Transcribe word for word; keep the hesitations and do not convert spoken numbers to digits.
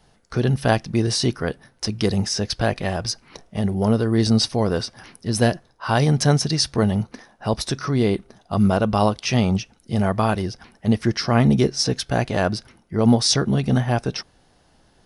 could in fact be the secret to getting six-pack abs, and one of the reasons for this is that high-intensity sprinting helps to create a metabolic change in our bodies, and if you're trying to get six-pack abs, you're almost certainly going to have to try